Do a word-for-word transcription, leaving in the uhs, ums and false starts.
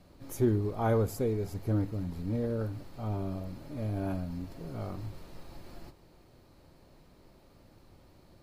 to Iowa State as a chemical engineer, um, and um,